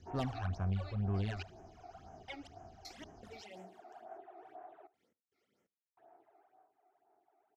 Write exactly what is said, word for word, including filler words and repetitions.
ลองถามสามีคุณดูหรือยัง